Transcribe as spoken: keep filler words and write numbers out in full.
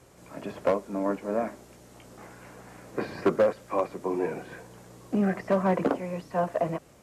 I just spoke and the words were there. This is the best possible news. You work so hard to cure yourself and...